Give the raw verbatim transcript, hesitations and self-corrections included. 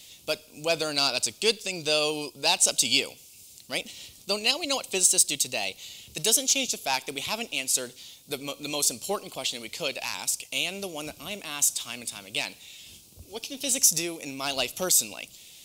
But whether or not that's a good thing, though, that's up to you, right? Though now we know what physicists do today, that doesn't change the fact that we haven't answered the, mo the most important question that we could ask, and the one that I'm asked time and time again. What can physics do in my life personally?